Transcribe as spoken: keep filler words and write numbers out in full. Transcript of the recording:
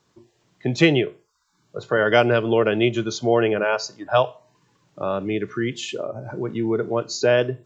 continue. Let's pray. Our God in heaven, Lord, I need you this morning and ask that you'd help uh, me to preach uh, what you would have once said